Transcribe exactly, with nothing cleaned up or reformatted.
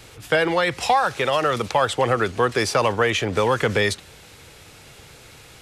Fenway Park in honor of the park's one hundredth birthday celebration. Billerica-based